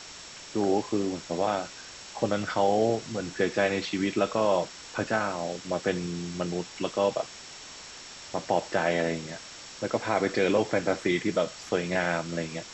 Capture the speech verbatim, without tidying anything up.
ดูก็คือเหมือนกับว่าคนนั้นเขาเหมือนเสียใจในชีวิตแล้วก็พระเจ้ามาเป็นมนุษย์แล้วก็แบบมาปลอบใจอะไรอย่างเงี้ยแล้วก็พาไปเจอโลกแฟนตาซีที่แบบสวยงามอะไรอย่างเงี้ย